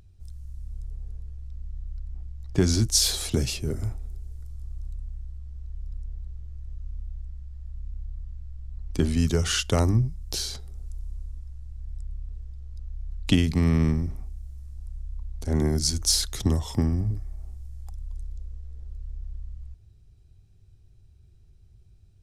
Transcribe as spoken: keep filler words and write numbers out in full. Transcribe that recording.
der Sitzfläche. Der Widerstand gegen deine Sitzknochen.